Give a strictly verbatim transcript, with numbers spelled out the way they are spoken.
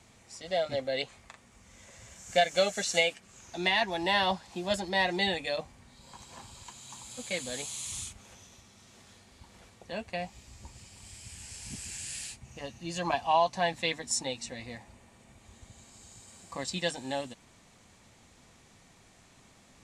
Sit down there, buddy. Got a gopher snake. A mad one now. He wasn't mad a minute ago. Okay, buddy. It's okay. Yeah, these are my all-time favorite snakes right here. Of course, he doesn't know that.